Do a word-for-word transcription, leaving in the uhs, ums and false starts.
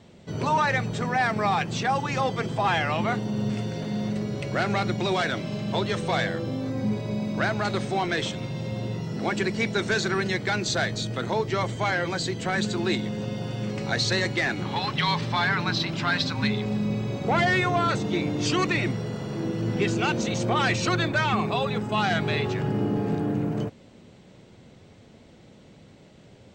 Blue item to Ramrod. Shall we open fire, over? Ramrod to blue item. Hold your fire. Ramrod to formation. I want you to keep the visitor in your gun sights, but hold your fire unless he tries to leave. I say again, hold your fire unless he tries to leave. Why are you asking? Shoot him! He's Nazi spy. Shoot him down. Hold your fire, Major.